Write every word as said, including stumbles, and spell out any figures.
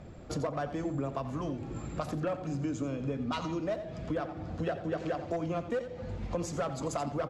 Si vous avez un blanc, pas vlou. Parce que blanc plus besoin de marionnettes pour y pour y pour y orienter comme si vous avez dit ça pour